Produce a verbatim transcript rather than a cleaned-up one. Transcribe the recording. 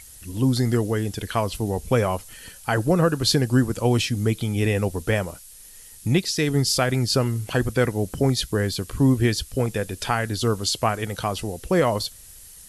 losing their way into the college football playoff. I one hundred percent agree with O S U making it in over Bama. Nick Saban citing some hypothetical point spreads to prove his point that the Tide deserve a spot in the college football playoffs.